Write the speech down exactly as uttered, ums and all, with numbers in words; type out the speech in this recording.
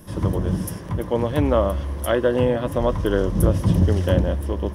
したところです。でこの変な間に挟まってるプラスチックみたいなやつを取っ